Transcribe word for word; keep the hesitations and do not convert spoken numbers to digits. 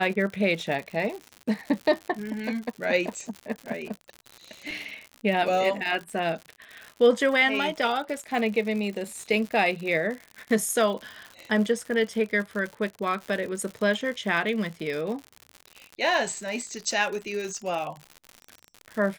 your paycheck, hey? Mm-hmm. Right, right. Yeah, well, it adds up. Well, Joanne, hey. my dog is kind of giving me the stink eye here, so I'm just going to take her for a quick walk, but it was a pleasure chatting with you. Yes, nice to chat with you as well. Perfect.